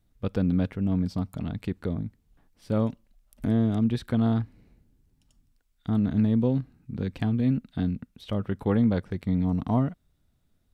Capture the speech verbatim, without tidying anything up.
but then the metronome is not gonna keep going. So uh, I'm just gonna unenable the counting and start recording by clicking on R.